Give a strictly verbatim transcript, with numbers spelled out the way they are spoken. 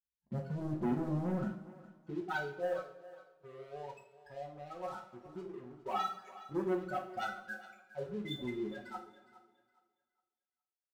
ราคาสีนู้นสีไปก็โอ้แพงแล้วว่าสีที่ดีกว่าหรือรวมกับกันไอ้ที่ดีๆนะครับ